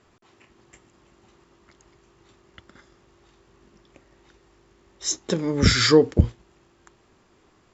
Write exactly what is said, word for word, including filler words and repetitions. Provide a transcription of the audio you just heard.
в жопу